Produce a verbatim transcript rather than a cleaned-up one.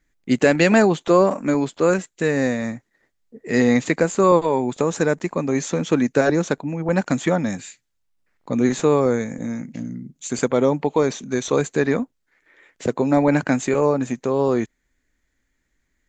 Y también me gustó, me gustó este, en este caso, Gustavo Cerati cuando hizo En Solitario sacó muy buenas canciones. Cuando hizo, eh, en- en- se separó un poco de, de Soda Stereo, sacó unas buenas canciones y todo, y